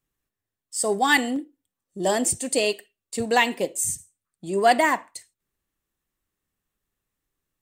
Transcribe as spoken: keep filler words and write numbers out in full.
So one learns to take two blankets. You adapt.